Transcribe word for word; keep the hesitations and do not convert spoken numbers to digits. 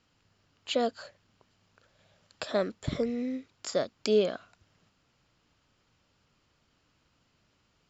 Jack can pen the deer.